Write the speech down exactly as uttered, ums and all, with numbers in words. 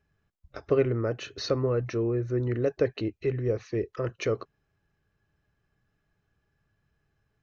Après le match, Samoa Joe est venu l'attaquer et lui a fait un choke.